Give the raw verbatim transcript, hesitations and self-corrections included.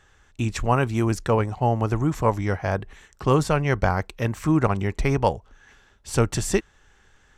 Each one of you is going home with a roof over your head, clothes on your back, and food on your table. So to sit